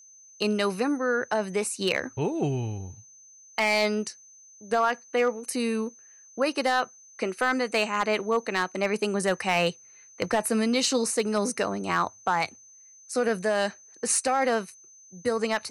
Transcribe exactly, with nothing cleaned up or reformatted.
in November of this year. Ooh. And they're like, they were able to wake it up, confirm that they had it, woken up, and everything was okay. They've got some initial signals going out, but sort of the, the start of building up to